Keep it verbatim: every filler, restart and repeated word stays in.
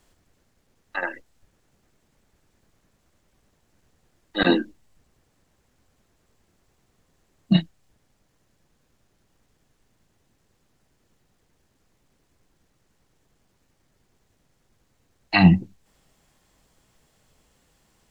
À, ừ, ừ, ừ,